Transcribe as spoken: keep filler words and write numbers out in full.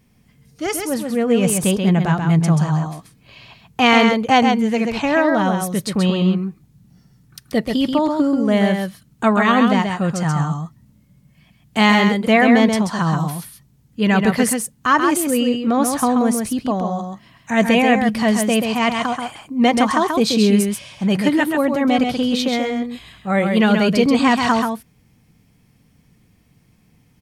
This, this was, was really, really a statement, statement about, about mental health. health. And, and, and, and the, the parallels between the people who live around that hotel and, and their, their mental health. You know, you know because, because obviously most homeless people are there because they've had he- mental health issues and they couldn't afford their medication, or, you know, they didn't have health